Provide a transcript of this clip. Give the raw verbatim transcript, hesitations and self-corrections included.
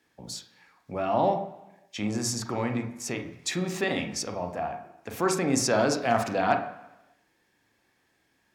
Well, Jesus is going to say two things about that. The first thing he says after that